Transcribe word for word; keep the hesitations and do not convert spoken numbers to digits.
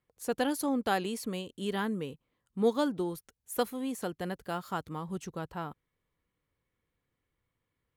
سترہ سو انتالیس میں ایران میں مغل دوست صفوی سلطنت کا خاتمہ ہو چکا تھا ۔